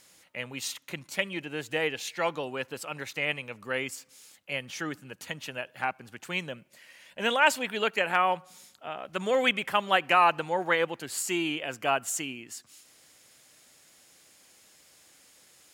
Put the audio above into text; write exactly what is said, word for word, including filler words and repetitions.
And we continue to this day to struggle with this understanding of grace and truth and the tension that happens between them. And then last week we looked at how uh, the more we become like God, the more we're able to see as God sees.